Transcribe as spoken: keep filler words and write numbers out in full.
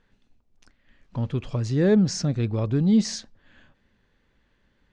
Quant au troisième, saint Grégoire de Nice,